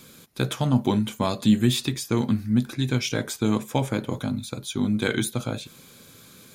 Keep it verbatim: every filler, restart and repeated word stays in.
Der Turnerbund war die wichtigste und mitgliederstärkste Vorfeldorganisation der Österreichischen